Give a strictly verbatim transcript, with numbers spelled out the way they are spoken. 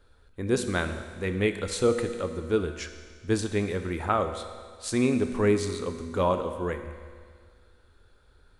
In this manner, they make a circuit of the village, visiting every house, singing the praises of the god of rain.